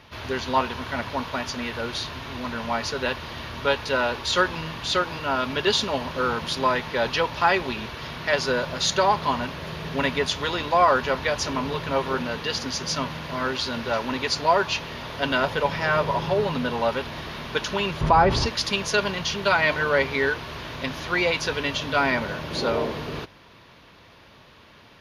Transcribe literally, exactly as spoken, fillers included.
there's a lot of different kind of corn plants in any of those. You're wondering why I said that. But uh, certain certain uh, medicinal herbs like uh, Joe Pye weed has a, a stalk on it. When it gets really large, I've got some I'm looking over in the distance at some of ours, and uh, when it gets large enough, it'll have a hole in the middle of it between five sixteenths of an inch in diameter right here and three eighths of an inch in diameter. So